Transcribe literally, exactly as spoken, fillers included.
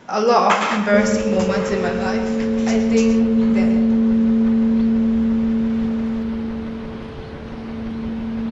a lot of embarrassing moments in my life. I think that